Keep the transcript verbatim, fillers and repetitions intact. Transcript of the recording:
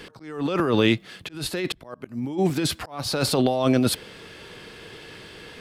Or literally to the State Department, move this process along in the